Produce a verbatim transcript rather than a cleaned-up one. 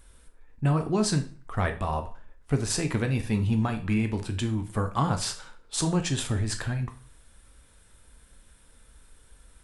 "Now it wasn't," cried Bob, "for the sake of anything he might be able to do for us, so much as for his kind